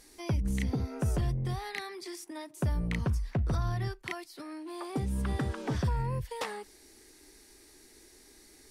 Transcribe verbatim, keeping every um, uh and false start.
Vixen said that I'm just nuts and bolts. A lot of parts were missing. I feel like